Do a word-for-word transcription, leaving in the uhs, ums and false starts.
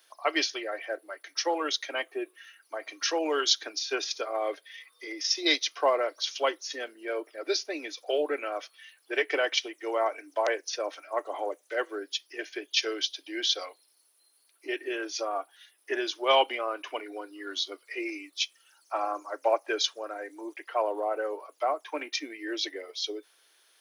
obviously I had my controllers connected. My controllers consist of a C H Products Flight Sim yoke. Now this thing is old enough that it could actually go out and buy itself an alcoholic beverage if it chose to do so. It is uh, it is well beyond twenty-one years of age. Um, I bought this when I moved to Colorado about twenty-two years ago, so it